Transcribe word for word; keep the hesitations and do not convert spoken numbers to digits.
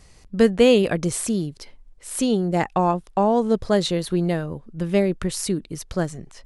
But they are deceived, seeing that of all the pleasures we know, the very pursuit is pleasant.